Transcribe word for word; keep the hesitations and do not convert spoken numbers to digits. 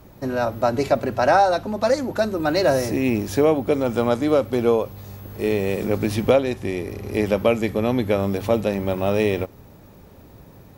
en la bandeja preparada, como para ir buscando maneras de... Sí, se va buscando alternativas, pero eh, lo principal este, es la parte económica donde faltan invernaderos.